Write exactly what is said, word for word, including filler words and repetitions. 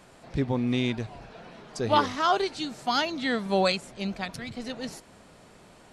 People need to well, hear. Well, how did you find your voice in country? Because it was